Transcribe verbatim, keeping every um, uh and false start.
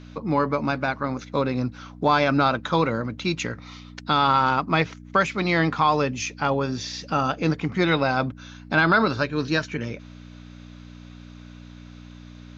more about my background with coding and why I'm not a coder. I'm a teacher. Uh, my freshman year in college, I was uh, in the computer lab, and I remember this like it was yesterday.